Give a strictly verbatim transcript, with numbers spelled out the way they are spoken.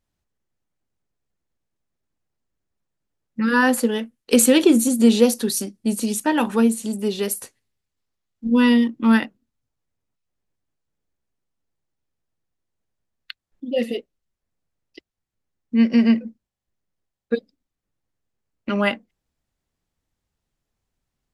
Ah, c'est vrai. Et c'est vrai qu'ils utilisent des gestes aussi. Ils n'utilisent pas leur voix, ils utilisent des gestes. Ouais, ouais, tout à fait. Mm, mm, mm. Oui. Ouais.